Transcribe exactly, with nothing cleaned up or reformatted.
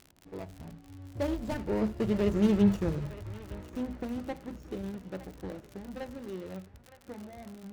seis de agosto de dois mil e vinte e um, cinquenta por cento da população brasileira tomou